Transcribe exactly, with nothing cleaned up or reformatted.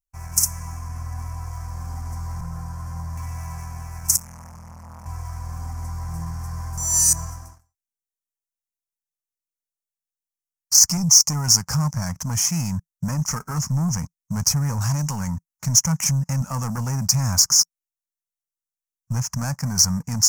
Skid steer is a compact machine meant for earth moving, material handling, construction and other related tasks. Lift mechanism installed.